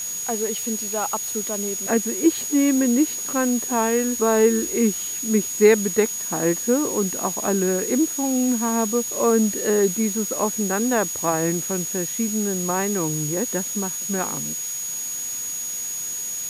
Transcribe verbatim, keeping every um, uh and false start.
Also ich finde die da absolut daneben. Also ich nehme nicht dran teil, weil ich mich sehr bedeckt halte und auch alle Impfungen habe. Und äh, dieses Aufeinanderprallen von verschiedenen Meinungen hier, das macht mir Angst.